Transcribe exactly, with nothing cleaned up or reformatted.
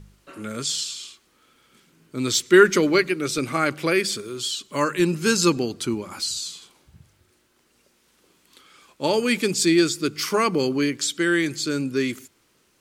and the spiritual wickedness in high places are invisible to us. All we can see is the trouble we experience in the